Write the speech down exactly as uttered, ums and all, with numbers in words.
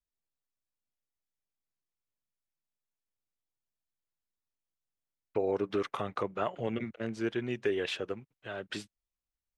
Doğrudur kanka, ben onun benzerini de yaşadım. Yani biz